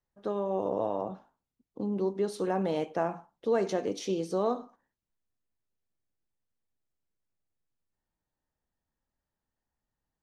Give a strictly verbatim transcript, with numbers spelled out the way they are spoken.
Metto un dubbio sulla meta. Tu hai già deciso?